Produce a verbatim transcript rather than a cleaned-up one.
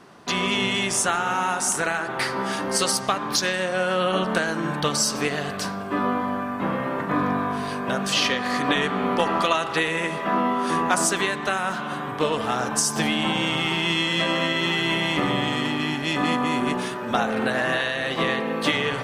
Zázrak, co spatřil tento svět, nad všechny poklady a světa bohatství. Marné je ti